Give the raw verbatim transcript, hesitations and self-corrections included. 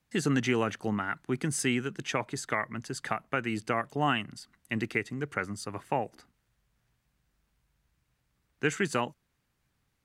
On the geological map, we can see that the chalk escarpment is cut by these dark lines, indicating the presence of a fault. This result